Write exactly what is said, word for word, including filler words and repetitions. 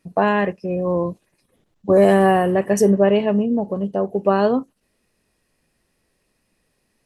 un parque o voy a la casa de mi pareja mismo cuando está ocupado.